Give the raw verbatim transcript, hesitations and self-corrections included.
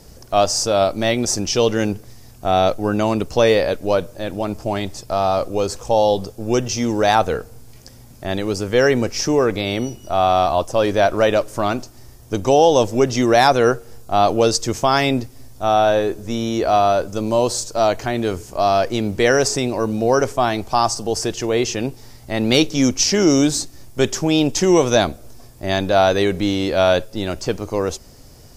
Us uh, Magnuson children uh, were known to play at what at one point uh, was called Would You Rather. And it was a very mature game, uh, I'll tell you that right up front. The goal of Would You Rather uh, was to find uh, the, uh, the most uh, kind of uh, embarrassing or mortifying possible situation and make you choose between two of them. And uh, they would be, uh, you know, typical responses.